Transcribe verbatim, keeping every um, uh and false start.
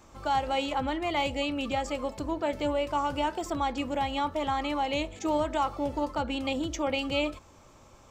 कार्रवाई अमल में लाई गई। मीडिया से गुफ्तगू करते हुए कहा गया कि समाजी बुराइयां फैलाने वाले चोर डाकुओं को कभी नहीं छोड़ेंगे।